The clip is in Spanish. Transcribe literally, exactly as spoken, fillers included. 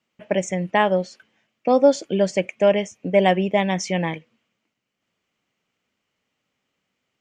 representados todos los sectores de la vida nacional.